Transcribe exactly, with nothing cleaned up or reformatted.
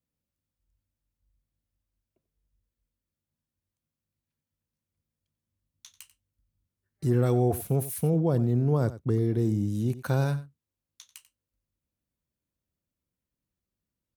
Ìràwọ̀ funfun wà nínú àpẹẹrẹ ìyíká.